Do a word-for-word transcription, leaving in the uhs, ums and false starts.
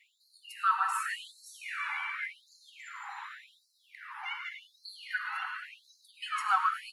our